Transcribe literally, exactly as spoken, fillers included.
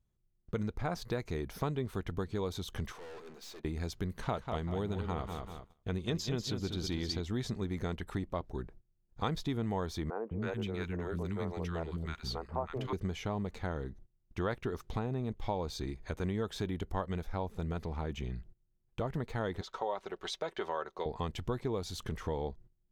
But in the past decade, funding for tuberculosis control in the city has been cut by more than half, and the incidence of the disease has recently begun to creep upward. I'm Stephen Morrissey, managing editor of the New England Journal of Medicine. I'm talking with Michelle McCarrig, Director of Planning and Policy at the New York City Department of Health and Mental Hygiene. Doctor McCarrig has co-authored a perspective article on tuberculosis control